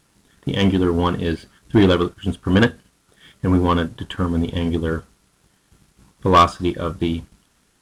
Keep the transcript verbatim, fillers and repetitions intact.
The angular one is three revolutions per minute, and we want to determine the angular velocity of the